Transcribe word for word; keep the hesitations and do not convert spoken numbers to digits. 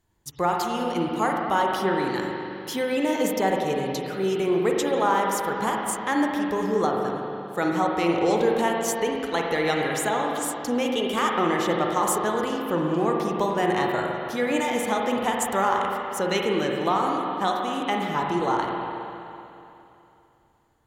It's brought to you in part by Purina. Purina is dedicated to creating richer lives for pets and the people who love them. From helping older pets think like their younger selves, to making cat ownership a possibility for more people than ever. Purina is helping pets thrive so they can live long, healthy, and happy lives.